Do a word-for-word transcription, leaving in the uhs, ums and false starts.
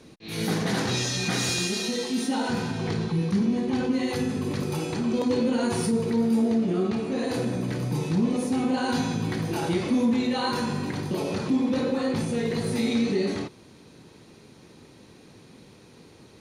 Quizá que tú me también, dando el brazo como una mujer, como lo sabrá, nadie cubrirá toda tu vergüenza y decide.